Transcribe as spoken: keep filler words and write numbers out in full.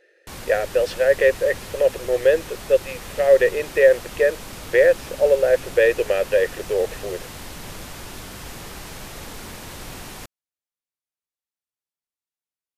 Ja, Pelsrijk heeft echt vanaf het moment dat die fraude intern bekend werd, allerlei verbetermaatregelen doorgevoerd.